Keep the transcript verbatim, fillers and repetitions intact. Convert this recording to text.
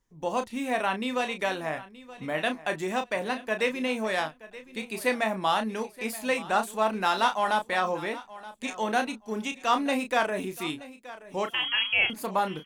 ਬਹੁਤ ਹੀ ਹੈਰਾਨੀ ਵਾਲੀ ਗੱਲ ਹੈ, ਮੈਡਮ ਅਜਿਹਾ ਪਹਿਲਾਂ ਕਦੇ ਵੀ ਨਹੀਂ ਹੋਇਆ ਕਿ ਕਿਸੇ ਮਹਿਮਾਨ ਨੂੰ ਇਸ ਲਈ ਦਸ ਵਾਰ ਨਾਲਾਂ ਆਉਣਾ ਪਿਆ ਹੋਵੇ ਕਿ ਉਨ੍ਹਾਂ ਦੀ ਕੁੰਜੀ ਕੰਮ ਨਹੀਂ ਕਰ ਰਹੀ ਸੀ। ਹੋਟਲ ਸੰਬੰਧ